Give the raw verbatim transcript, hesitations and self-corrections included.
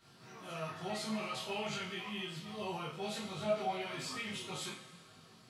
posebno raspoloženi i posebno zadovoljni s tim što se